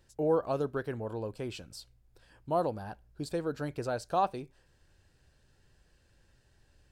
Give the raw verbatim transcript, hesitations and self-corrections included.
or other brick-and-mortar locations. Martelmat, whose favorite drink is iced coffee,